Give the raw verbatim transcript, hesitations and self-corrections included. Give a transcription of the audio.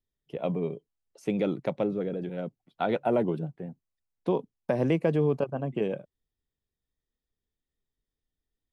कि अब single couples वगैरह जो है अब अगर अलग हो जाते हैं, तो पहले का जो होता था ना कि